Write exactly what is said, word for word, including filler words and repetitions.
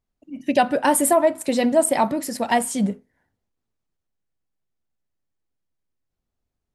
Des trucs un peu... Ah, c'est ça en fait, ce que j'aime bien, c'est un peu que ce soit acide.